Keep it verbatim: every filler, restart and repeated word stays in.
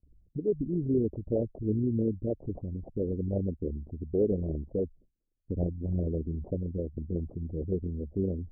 It is easier to talk when you made breakfast on a spur of the moment than to the borderline folks that I've violated some of those inventions or hurting your feelings.